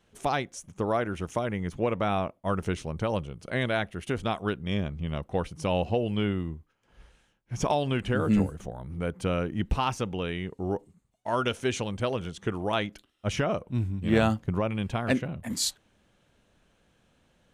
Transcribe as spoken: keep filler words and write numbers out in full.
fights that the writers are fighting is what about artificial intelligence and actors too. It's not written in, you know, of course it's all whole new, it's all new territory mm-hmm. for them that uh, you possibly r- artificial intelligence could write a show. Mm-hmm. You know, yeah. Could write an entire and, show. And